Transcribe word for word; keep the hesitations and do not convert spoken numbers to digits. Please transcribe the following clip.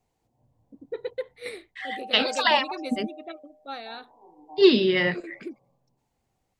Oke, Kayaknya kayaknya kayak gini kan selewat deh. biasanya kita lupa ya. Iya.